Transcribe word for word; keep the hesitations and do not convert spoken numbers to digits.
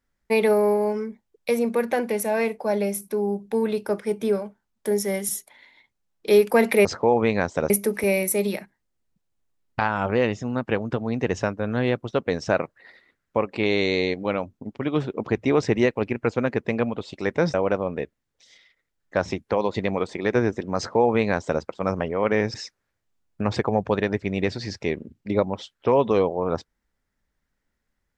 pero es importante saber cuál es tu público objetivo. Entonces, eh, ¿cuál crees Más joven hasta las... tú que sería? A ver, es una pregunta muy interesante. No me había puesto a pensar. Porque, bueno, mi público objetivo sería cualquier persona que tenga motocicletas, ahora donde casi todos tienen motocicletas, desde el más joven hasta las personas mayores. No sé cómo podría definir eso, si es que, digamos, todo, o las